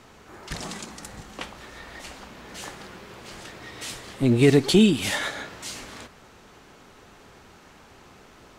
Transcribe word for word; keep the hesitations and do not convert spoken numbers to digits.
and get a key.